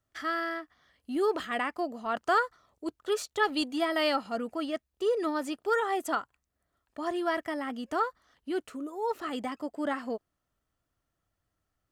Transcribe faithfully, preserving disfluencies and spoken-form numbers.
हा! यो भाडाको घर त उत्कृष्ट विद्यालयहरूको यति नजिक पो रहेछ। परिवारका लागि त यो ठुलो फाइदाको कुरा हो।